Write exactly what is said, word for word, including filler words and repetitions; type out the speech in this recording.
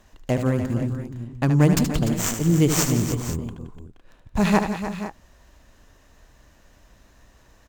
everything, and rent a place in this neighbourhood. Perhaps